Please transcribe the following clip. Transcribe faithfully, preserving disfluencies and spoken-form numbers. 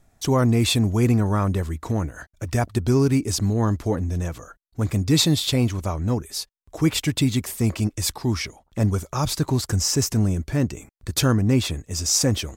To our nation waiting around every corner, adaptability is more important than ever. When conditions change without notice, quick strategic thinking is crucial. And with obstacles consistently impending, determination is essential